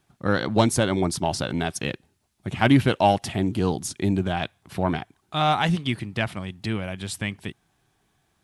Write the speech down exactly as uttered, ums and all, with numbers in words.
or one set and one small set, and that's it. Like, how do you fit all ten guilds into that format? Uh, I think you can definitely do it. I just think that